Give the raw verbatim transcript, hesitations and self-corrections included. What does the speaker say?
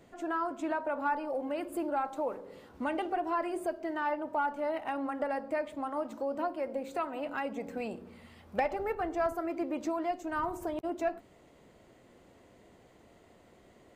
चुनाव जिला प्रभारी उमेद सिंह राठौड़, मंडल प्रभारी सत्यनारायण उपाध्याय एवं मंडल अध्यक्ष मनोज गोधा की अध्यक्षता में आयोजित हुई। बैठक में पंचायत समिति बिचौलिया चुनाव संयोजक